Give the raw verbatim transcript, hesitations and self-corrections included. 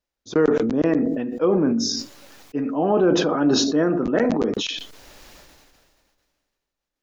observe men and omens in order to understand the language.